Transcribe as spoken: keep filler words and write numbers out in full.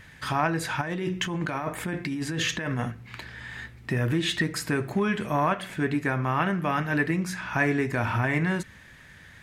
zentrales Heiligtum gab für diese Stämme. Der wichtigste Kultort für die Germanen waren allerdings heilige Haine.